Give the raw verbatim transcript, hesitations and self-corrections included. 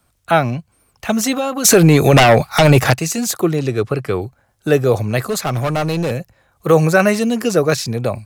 आं थामजिबा बोसोरनि उनाव आंनि खाथिसिन स्कुलनि लोगोफोरखौ लोगो हमनायखौ सानहरनानैनो रंजानायजोंनो गोजावगासिनो दं।